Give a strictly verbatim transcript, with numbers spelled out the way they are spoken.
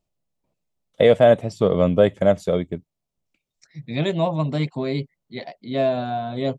ايوه فعلا تحسه فان دايك في نفسه قوي كده. غير ان هو فان دايك هو ايه، يا يا يا